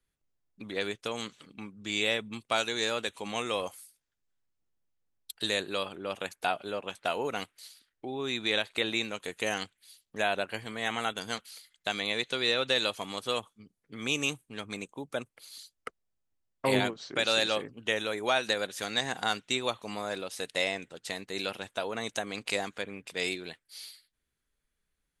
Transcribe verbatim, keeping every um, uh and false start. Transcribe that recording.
Vi- He visto un, un- vi eh, un par de videos de cómo lo, le, lo, lo, resta- lo restauran. Uy, vieras qué lindo que quedan. La verdad que sí me llama la atención. También he visto videos de los famosos Mini, los Mini Cooper, eh, Oh, sí, pero de sí, lo, sí. de lo igual, de versiones antiguas como de los setenta ochenta y los restauran y también quedan pero increíbles.